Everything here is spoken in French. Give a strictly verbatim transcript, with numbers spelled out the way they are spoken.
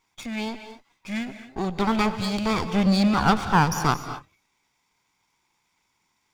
tués du ou dans la ville de Nîmes en France.